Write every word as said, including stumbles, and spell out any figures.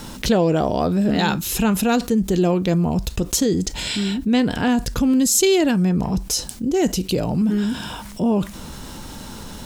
klara av. Mm. Ja, framförallt inte laga mat på tid. Mm. Men att kommunicera med mat, det tycker jag om. Mm. Och